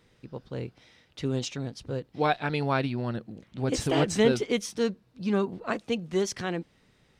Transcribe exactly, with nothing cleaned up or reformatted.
people play two instruments. But why? I mean, why do you want it? What's it's the? What's vintage, the? It's the. You know, I think this kind of